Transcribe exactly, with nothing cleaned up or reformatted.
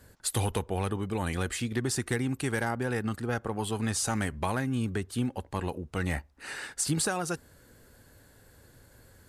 Z tohoto pohledu by bylo nejlepší, kdyby si kelímky vyráběly jednotlivé provozovny samy. Balení by tím odpadlo úplně. S tím se ale za